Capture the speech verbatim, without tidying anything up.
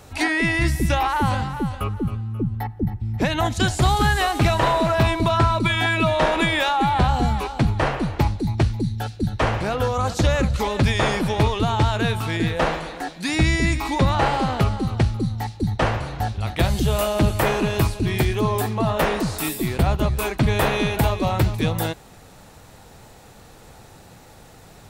Chissà, e non c'è sole neanche amore in Babilonia. E allora cerco di volare via di qua. La ganja che respiro ormai si dirada perché davanti a me